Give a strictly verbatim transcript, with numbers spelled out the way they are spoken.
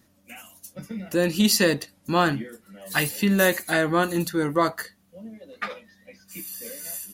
Then he said, "Man, I feel like I ran into a rock."